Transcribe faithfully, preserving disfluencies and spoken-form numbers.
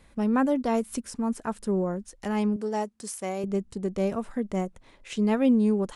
My mother died six months afterwards, and I am glad to say that to the day of her death, she never knew what